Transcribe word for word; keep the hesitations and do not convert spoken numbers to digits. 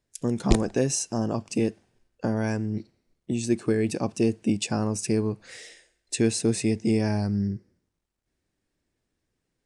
uncomment this and update, or um, use the query to update the channels table to associate the um,